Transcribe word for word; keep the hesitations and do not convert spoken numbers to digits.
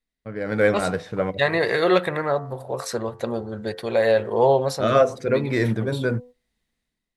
ما بيعملوا ايه بس معلش لما. يعني يقول لك ان انا اطبخ واغسل واهتم بالبيت والعيال، وهو مثلا اه، بيبقى سترونج خريج في فلوس. اندبندنت.